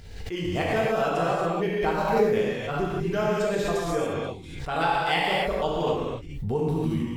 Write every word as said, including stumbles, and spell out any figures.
এই হ্যাকাররা যারা অন্যের টাকা কেড়ে নেয় তাদের বিনা বিচারে শাস্তি দেওয়া উচিত। তারা এক একটা অপরাধ। বন্ধু দুই